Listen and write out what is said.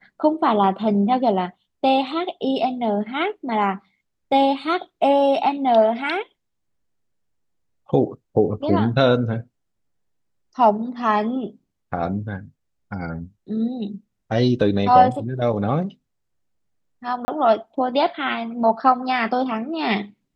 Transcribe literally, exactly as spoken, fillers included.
Không phải là Thìn theo kiểu là T H I N H, mà là T H E N H. Thụ thụ Biết Thụn không? Thên hả? Thụng Thịnh. Thịnh hả? À, Ừ. đây từ này Thôi còn thì- nữa đâu mà nói. không, đúng rồi, thua tiếp hai một không nha, tôi thắng nha.